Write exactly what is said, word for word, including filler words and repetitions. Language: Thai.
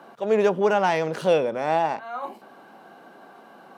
ก็ไม่รู้จะพูดอะไรมันเขินนะ